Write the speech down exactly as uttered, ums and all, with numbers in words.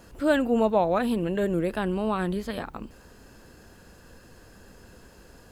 เพื่อนกูมาบอกว่าเห็นมันเดินอยู่ด้วยกันเมื่อวานที่สยาม